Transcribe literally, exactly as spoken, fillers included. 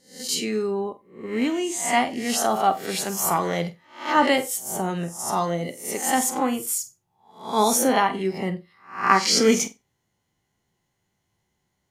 to really set yourself up for some solid habits, some solid success points, all so that you can actually t-